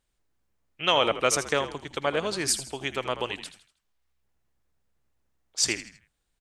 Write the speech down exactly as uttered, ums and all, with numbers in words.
No, la plaza queda un poquito más lejos y es un poquito más bonito. Sí.